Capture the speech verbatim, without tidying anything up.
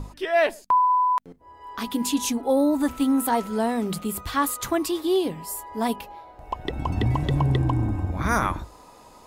Kiss! I can teach you all the things I've learned these past twenty years, like... Wow.